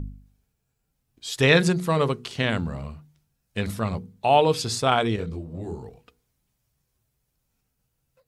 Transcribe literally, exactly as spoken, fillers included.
stands in front of a camera in front of all of society and the world